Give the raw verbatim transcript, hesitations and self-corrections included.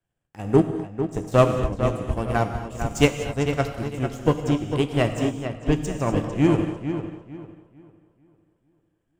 Un loup, cet homme vient du programme soutien aux infrastructures sportives et récréatives, petites envergures.